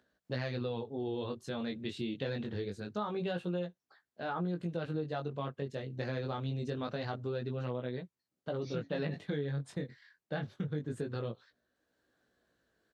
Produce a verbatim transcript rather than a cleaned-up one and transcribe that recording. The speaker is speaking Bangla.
দেখা গেল ও হচ্ছে অনেক বেশি ট্যালেন্টেড হয়ে গেছে। তো আমি কি আসলে আ আমিও কিন্তু আসলে ওই জাদুর পাওয়ারটাই চাই। দেখা গেল আমি নিজের মাথায় হাত বুলাই দিব সবার আগে। তারপর তো ট্যালেন্ট হয়ে হচ্ছে তারপর হইতেছে ধরো